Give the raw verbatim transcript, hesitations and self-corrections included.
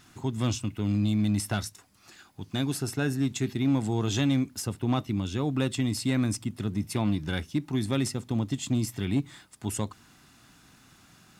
от външното ни министерство. От него са слезли четирима въоръжени с автомати мъже, облечени с йеменски традиционни дрехи, произвели се автоматични изстрели в посока